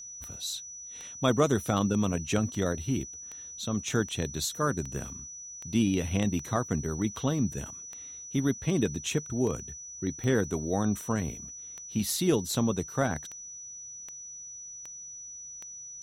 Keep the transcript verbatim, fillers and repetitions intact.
My brother found them on a junkyard heap. Some church had discarded them. Dee, a handy carpenter, reclaimed them. He repainted the chipped wood, repaired the worn frame. He sealed some of the cracks